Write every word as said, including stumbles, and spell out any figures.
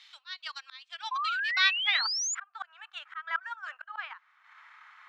อยู่บ้านเดียวกันไหมเชื้อโรคมันก็อยู่ในบ้านไม่ใช่เหรอทำตัวอย่างนี้ไม่กี่ครั้งแล้วเรื่องอื่นก็ด้วยอ่ะ